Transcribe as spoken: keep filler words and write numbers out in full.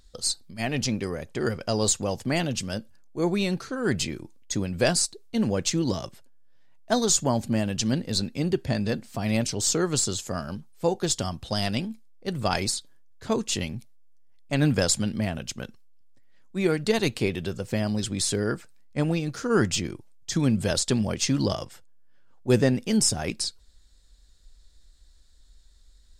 Managing Director of Ellis Wealth Management, where we encourage you to invest in what you love. Ellis Wealth Management is an independent financial services firm focused on planning, advice, coaching, and investment management. We are dedicated to the families we serve, and we encourage you to invest in what you love. Within Insights,